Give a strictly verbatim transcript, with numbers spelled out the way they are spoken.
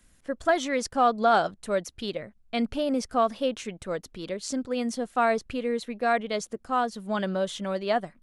For pleasure is called love towards Peter, and pain is called hatred towards Peter, simply insofar as Peter is regarded as the cause of one emotion or the other.